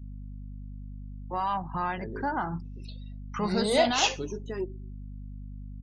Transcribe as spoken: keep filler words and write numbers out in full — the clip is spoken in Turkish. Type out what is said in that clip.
Wow, Yani harika. niye Profesyonel. çocukken